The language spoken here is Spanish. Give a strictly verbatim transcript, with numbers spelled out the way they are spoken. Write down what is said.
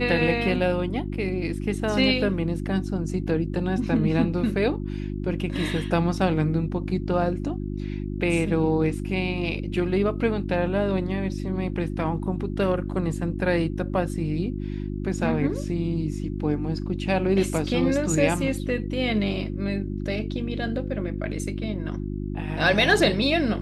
Darle aquí a la doña, que es que esa doña Sí, también es canzoncita. Ahorita nos está mirando feo porque quizá estamos hablando un poquito alto, pero sí. es que yo le iba a preguntar a la doña a ver si me prestaba un computador con esa entradita para C D, pues a ver Ujú. si, si podemos escucharlo y de Es que paso no sé si estudiamos. este tiene, me estoy aquí mirando, pero me parece que no. Al menos el Ah. mío no.